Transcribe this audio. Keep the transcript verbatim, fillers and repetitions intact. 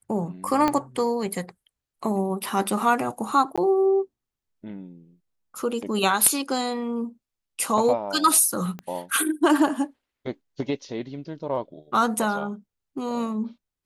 어, 그런 음, 것도 이제, 어, 자주 하려고 하고, 음. 그, 그리고 야식은 겨우 아까, 끊었어. 어, 그, 그게 제일 힘들더라고. 맞아. 맞아. 어, 음,